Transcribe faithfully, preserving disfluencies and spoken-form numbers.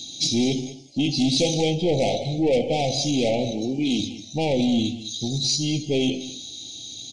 十、以及相关做法通过大西洋奴隶贸易从西非